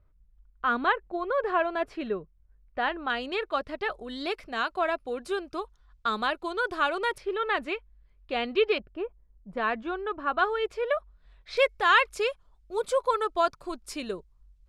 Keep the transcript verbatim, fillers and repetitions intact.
আমার কোনও ধারণা ছিল, তার মাইনের কথাটা উল্লেখ না করা পর্যন্ত আমার কোনও ধারণা ছিল না যে ক্যান্ডিডেটকে যার জন্য ভাবা হয়েছিল সে তার চেয়ে উঁচু কোনও পদ খুঁজছিল!